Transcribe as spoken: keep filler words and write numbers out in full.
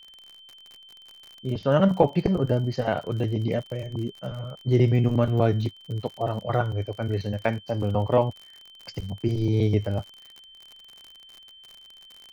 Iya, soalnya kan kopi kan udah bisa udah jadi apa ya, di eee, jadi minuman wajib untuk orang-orang gitu kan biasanya kan sambil nongkrong pasti ngopi gitu loh.